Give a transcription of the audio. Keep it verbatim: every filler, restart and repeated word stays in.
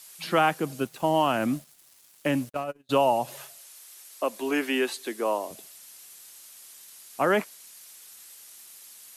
track of the time and doze off, oblivious to God. I reckon